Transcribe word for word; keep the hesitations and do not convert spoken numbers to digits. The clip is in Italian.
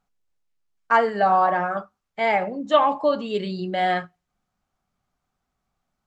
Allora, è un gioco di rime.